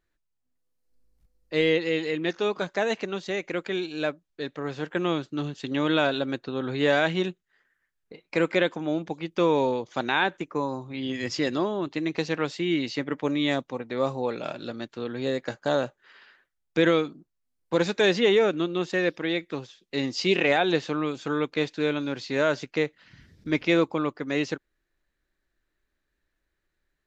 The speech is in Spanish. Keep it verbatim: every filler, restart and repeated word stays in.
El, el- el método cascada es que no sé, creo que el, la- el profesor que nos, nos enseñó la, la metodología ágil, eh, creo que era como un poquito fanático y decía, no, tienen que hacerlo así, y siempre ponía por debajo la, la metodología de cascada. Pero por eso te decía yo, no, no sé de proyectos en sí reales, solo, solo lo que he estudiado en la universidad, así que me quedo con lo que me dice